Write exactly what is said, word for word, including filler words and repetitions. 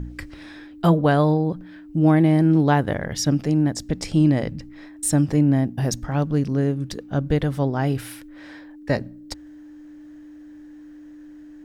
A well-worn-in leather, something that's patinaed, something that has probably lived a bit of a life that